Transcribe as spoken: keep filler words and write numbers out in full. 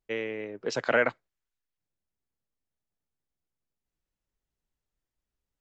eh, esa carrera.